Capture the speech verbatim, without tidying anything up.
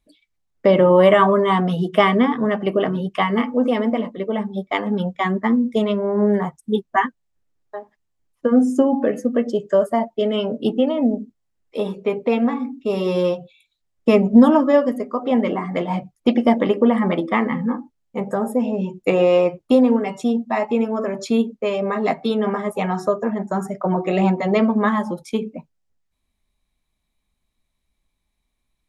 pero era una mexicana, una película mexicana. Últimamente las películas mexicanas me encantan, tienen una chispa, son súper, súper chistosas, tienen, y tienen este, temas que, que no los veo que se copian de las, de las típicas películas americanas, ¿no? Entonces, este, tienen una chispa, tienen otro chiste más latino, más hacia nosotros, entonces como que les entendemos más a sus chistes.